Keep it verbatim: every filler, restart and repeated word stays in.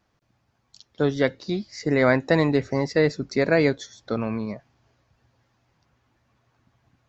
Los yaquis se levantan en defensa de su tierra y autonomía.